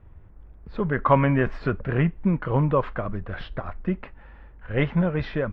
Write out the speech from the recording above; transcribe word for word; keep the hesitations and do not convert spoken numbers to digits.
So, wir kommen jetzt zur dritten Grundaufgabe der Statik, rechnerische